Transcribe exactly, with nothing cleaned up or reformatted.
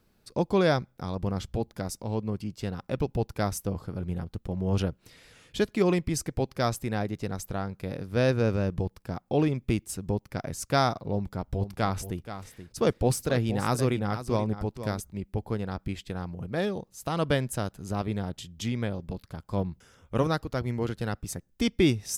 z okolia, alebo náš podcast ohodnotíte na Apple podcastoch, veľmi nám to pomôže. Všetky olympijské podcasty nájdete na stránke w w w bodka olympic bodka es ka lomka podcasty. Svoje postrehy, názory na aktuálny podcast mi pokojne napíšte na môj mail stanobencat zavináč gmail bodka com. Rovnako tak mi môžete napísať tipy,